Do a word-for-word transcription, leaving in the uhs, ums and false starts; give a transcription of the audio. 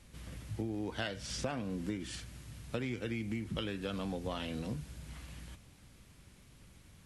who has sung this Hari Hari Bifale Janama Vainu.